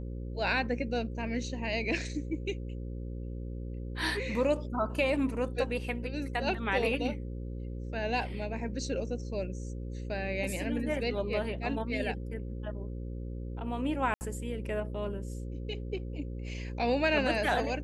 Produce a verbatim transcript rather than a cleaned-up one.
وقاعدة كده ما بتعملش حاجة. بروتة كام بروتة بيحب يتخدم بالظبط والله. عليه. فلا ما بحبش القطط خالص. فيعني بس انا بالنسبة لذاذ لي يا والله، الكلب يا أمامير لا. كده، أمامير وعساسير كده خالص. عموما طب انا انت صورت